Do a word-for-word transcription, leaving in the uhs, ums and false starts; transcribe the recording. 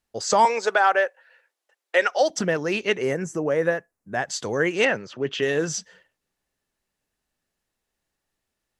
songs about it. And ultimately it ends the way that that story ends, which is